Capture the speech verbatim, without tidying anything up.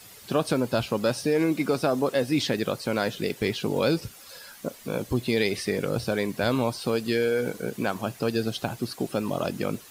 racionalitásról beszélünk, igazából ez is egy racionális lépés volt Putyin részéről szerintem, az, hogy nem hagyta, hogy ez a status quo fenn maradjon.